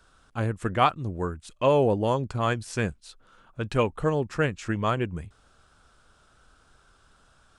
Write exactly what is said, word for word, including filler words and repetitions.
I had forgotten the words, oh, a long time since, until Colonel Trench reminded me.